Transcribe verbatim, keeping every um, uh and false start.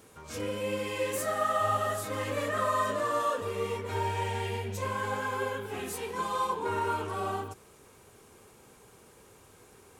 Jesus, living on a lowly manger, facing the world of